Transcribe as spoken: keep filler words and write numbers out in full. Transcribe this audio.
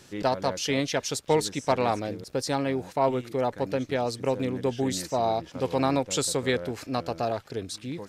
Data przyjęcia przez polski parlament specjalnej uchwały, która potępia zbrodnię ludobójstwa dokonaną przez Sowietów na Tatarach krymskich.